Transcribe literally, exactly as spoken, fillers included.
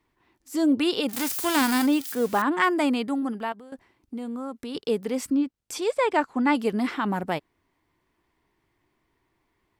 जों बे एड्रेसखौ लानानै गोबां आन्दायनाय दंमोनब्लाबो, नोङो बे एड्रेसनि थि जायगाखौ नागिरनो हामारबाय।